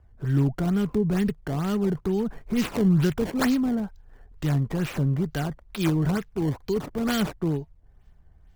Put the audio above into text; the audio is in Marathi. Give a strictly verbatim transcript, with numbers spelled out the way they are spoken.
लोकांना तो बँड का आवडतो हे समजतच नाही मला. त्यांच्या संगीतात केवढा तोचतोचपणा असतो.